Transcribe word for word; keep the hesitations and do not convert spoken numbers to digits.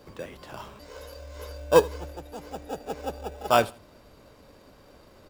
Data. Oh! Five.